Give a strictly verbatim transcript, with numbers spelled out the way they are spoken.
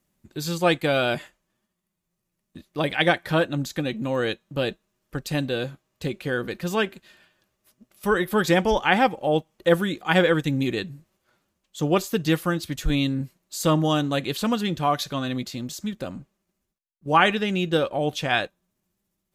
This is like, uh, like I got cut and I'm just going to ignore it, but pretend to take care of it. Cause like, for, for example, I have all, every, I have everything muted. So what's the difference between someone, like if someone's being toxic on the enemy team, just mute them. Why do they need to all chat?